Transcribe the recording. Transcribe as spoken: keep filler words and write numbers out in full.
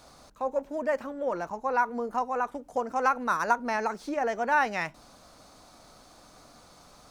เขาก็พูดได้ทั้งหมดแหละเขาก็รักมึงเขาก็รักทุกคนเขารักหมารักแมวรักเหี้ยอะไรก็ได้ไง